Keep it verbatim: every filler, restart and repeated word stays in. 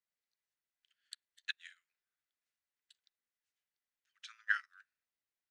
and you put them together